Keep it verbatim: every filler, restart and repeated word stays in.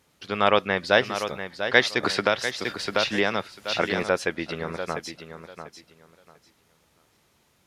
Международные обязательства в качестве государств-членов Организации Объединенных Наций.